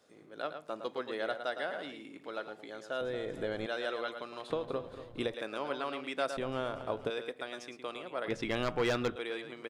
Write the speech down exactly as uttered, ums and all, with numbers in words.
¿verdad? Tanto por llegar hasta acá y por la confianza de, de venir a dialogar con nosotros. Y le extendemos, ¿verdad?, una invitación a, a ustedes que están en sintonía para que sigan apoyando el periodismo investigativo.